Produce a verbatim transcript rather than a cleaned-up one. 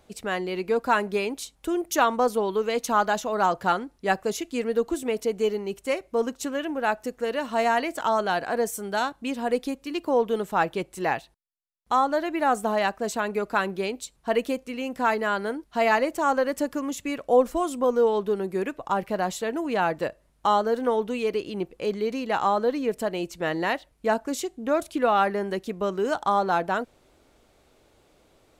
İçmenleri Gökhan Genç, Tunç Cambazoğlu ve Çağdaş Oralkan yaklaşık yirmi dokuz metre derinlikte balıkçıların bıraktıkları hayalet ağlar arasında bir hareketlilik olduğunu fark ettiler. Ağlara biraz daha yaklaşan Gökhan Genç, hareketliliğin kaynağının hayalet ağlara takılmış bir orfoz balığı olduğunu görüp arkadaşlarını uyardı. Ağların olduğu yere inip elleriyle ağları yırtan eğitmenler yaklaşık dört kilo ağırlığındaki balığı ağlardan